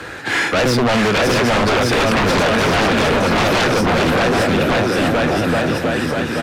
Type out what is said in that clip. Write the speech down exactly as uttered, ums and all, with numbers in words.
Weißt du, wann wir das jetzt machen?